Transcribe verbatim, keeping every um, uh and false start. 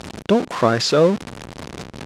Don't cry so.